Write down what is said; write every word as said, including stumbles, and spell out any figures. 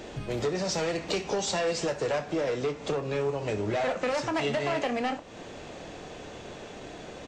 Me interesa saber qué cosa es la terapia electroneuromedular. Pero, pero déjame, si tiene... déjame terminar.